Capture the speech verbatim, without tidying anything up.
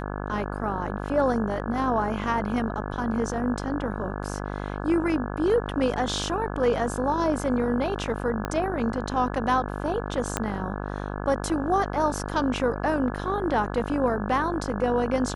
I cried, feeling that now I had him upon his own tenterhooks. You rebuked me as sharply as lies in your nature for daring to talk about fate just now. But to what else comes your own conduct if you are bound to go against